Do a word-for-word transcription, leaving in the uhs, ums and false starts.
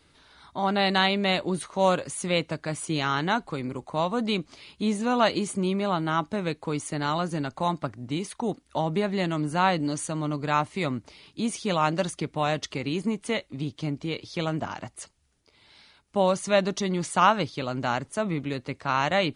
Ona je naime uz hor Sveta Kasijana, kojim rukovodi, izvela i snimila napeve koji se nalaze na kompakt disku, objavljenom zajedno sa monografijom iz Hilandarske pojačke riznice Vikent je Hilandarac. Po svedočenju Save Hilandarca, bibliotekara i